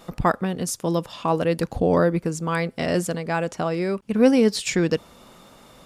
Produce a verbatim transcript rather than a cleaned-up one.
apartment is full of holiday decor, because mine is, and I gotta tell you, it really is true that